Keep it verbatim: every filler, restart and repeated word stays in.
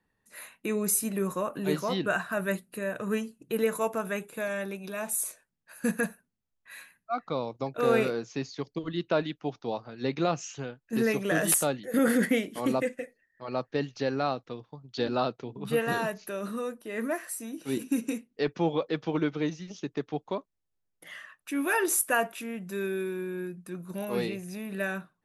Et aussi l'Europe, les robes Brésil. avec, euh, oui, et les robes avec euh, les glaces. D'accord, donc Oui, euh, c'est surtout l'Italie pour toi. Les glaces, euh, c'est les surtout glaces. l'Italie. Oui. On l'a- on l'appelle gelato, gelato. Gelato, ok, merci. Oui. Et pour, et pour le Brésil, c'était pourquoi? Tu vois le statut de, de grand Oui, Jésus là?